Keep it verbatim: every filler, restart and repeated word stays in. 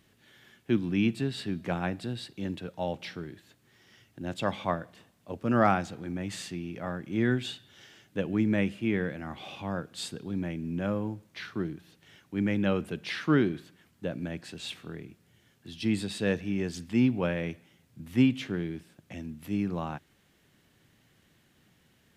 who leads us, who guides us into all truth. And that's our heart. Open our eyes that we may see, our ears that we may hear, and our hearts that we may know truth. We may know the truth that makes us free. As Jesus said, He is the way, the truth, and the life.